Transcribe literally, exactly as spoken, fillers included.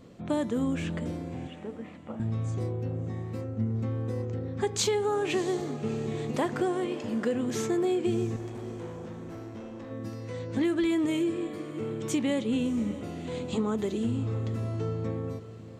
подушкой, чтобы спать. Отчего же такой грустный вид? Влюблены в тебя Рим и Мадрид.